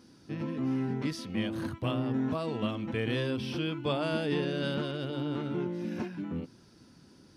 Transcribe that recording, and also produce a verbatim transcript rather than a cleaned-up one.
и смех пополам перешибая.